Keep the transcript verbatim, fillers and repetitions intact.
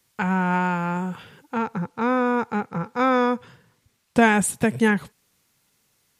A, a, a, a, a, a, a. To je asi tak nějak